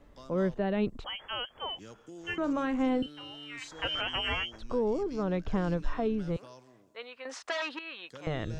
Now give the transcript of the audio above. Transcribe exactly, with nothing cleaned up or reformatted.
Or if that ain't from my hand scores on account of hazing, then you can stay here, you can.